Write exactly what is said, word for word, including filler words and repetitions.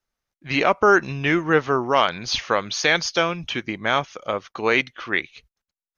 The upper New River runs from Sandstone to the mouth of Glade Creek.